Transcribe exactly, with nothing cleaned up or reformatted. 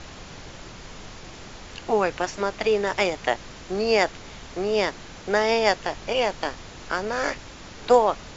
Ой, посмотри на это. Нет, нет, на это, это. Она, то.